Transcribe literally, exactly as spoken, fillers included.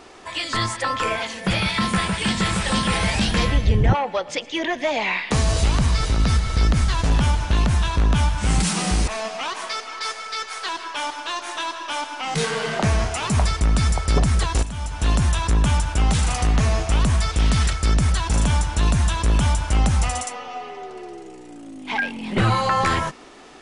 You just don't care. Dance like you just don't care. Baby, you know we'll take you to there.